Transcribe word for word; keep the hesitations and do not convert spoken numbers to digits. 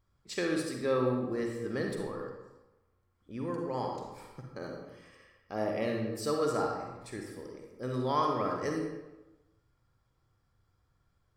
You chose to go with the mentor. You were wrong. uh, and so was I, truthfully, in the long run. And